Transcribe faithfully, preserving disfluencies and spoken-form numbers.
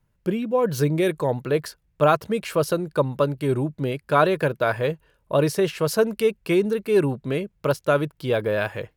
Pre-Bötzinger complex प्राथमिक श्वसन कंपन के रूप में कार्य करता है और इसे श्वसन के केंद्र के रूप में प्रस्तावित किया गया है।